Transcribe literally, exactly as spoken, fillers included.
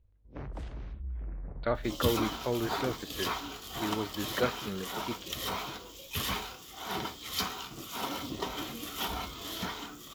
Toffee coated all the surfaces. It was disgustingly sticky.